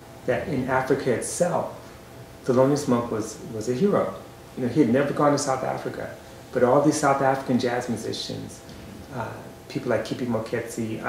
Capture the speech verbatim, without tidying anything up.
that in Africa itself, Thelonious Monk was, was a hero. You know, he had never gone to South Africa, but all these South African jazz musicians, uh, people like Kippie Moeketsi,